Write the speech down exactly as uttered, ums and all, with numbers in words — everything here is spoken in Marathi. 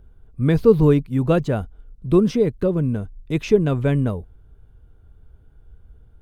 मेसोझोईक युगाच्या दोनशे एक्कावन्न एकशे नव्याण्णव